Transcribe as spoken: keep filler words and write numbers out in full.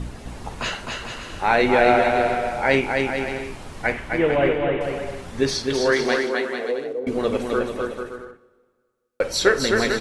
I, uh, I, I, I, I feel like this story might be one of the first, but certainly